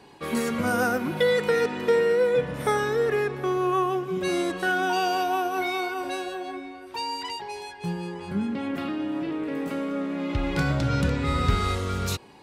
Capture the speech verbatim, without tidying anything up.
내 맘이 닿는 별을 봅니다.